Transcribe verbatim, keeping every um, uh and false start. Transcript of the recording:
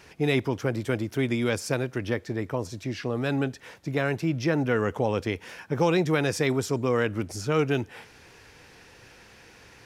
In April twenty twenty-three, the U S Senate rejected a constitutional amendment to guarantee gender equality. According to N S A whistleblower Edward Snowden,